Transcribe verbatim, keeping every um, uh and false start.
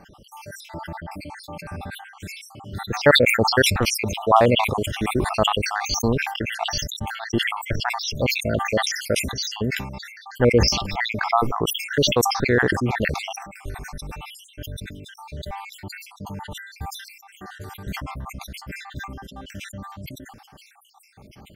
Crystal clear evening.